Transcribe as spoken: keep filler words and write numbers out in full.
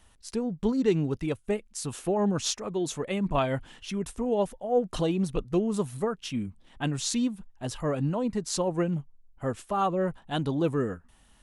Still bleeding with the effects of former struggles for empire, she would throw off all claims but those of virtue, and receive as her anointed sovereign her father and deliverer.